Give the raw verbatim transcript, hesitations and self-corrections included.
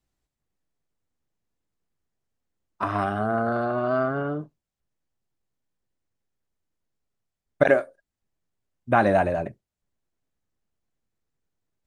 Ah, pero dale, dale, dale.